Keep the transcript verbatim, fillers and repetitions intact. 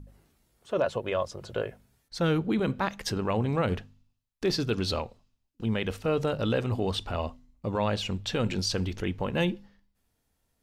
So that's what we asked them to do. So we went back to the rolling road. This is the result. We made a further eleven horsepower, a rise from two hundred seventy-three point eight